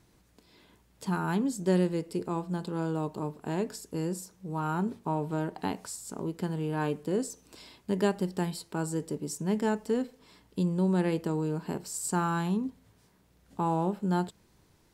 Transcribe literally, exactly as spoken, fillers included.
times derivative of natural log of x is one over x. So we can rewrite this. Negative times positive is negative. In numerator we will have sine of natural